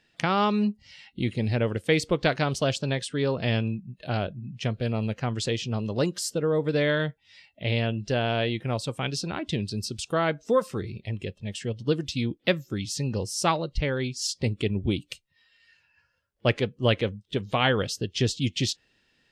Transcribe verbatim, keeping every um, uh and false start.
com. You can head over to facebook.com slash the next reel and uh, jump in on the conversation on the links that are over there. And uh, you can also find us in iTunes and subscribe for free and get the next reel delivered to you every single solitary stinking week. Like a like a, a virus that just you just